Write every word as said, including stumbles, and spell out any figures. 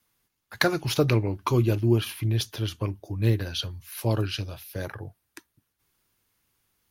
A cada costat del balcó hi ha dues finestres balconeres amb forja de ferro.